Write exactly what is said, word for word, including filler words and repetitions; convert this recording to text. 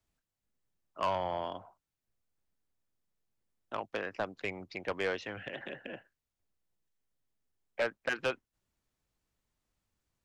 อ๋อต้องเป็นซัมติงจิงกับเบลใช่ไหมแต่แต่แต่